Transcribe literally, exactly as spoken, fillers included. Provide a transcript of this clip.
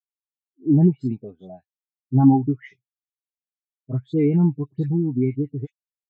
Nemyslím to zle. Na mou duši. Prostě jenom potřebuju vědět, že